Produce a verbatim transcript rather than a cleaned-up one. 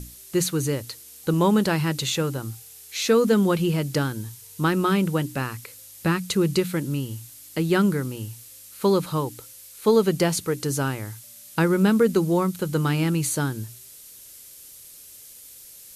This was it. The moment I had to show them. Show them what he had done. My mind went back. Back to a different me. A younger me. Full of hope. Full of a desperate desire. I remembered the warmth of the Miami sun.